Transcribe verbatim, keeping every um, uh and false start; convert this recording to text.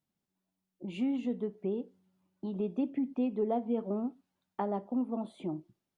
Juge de paix, il est député de l'Aveyron à la Convention.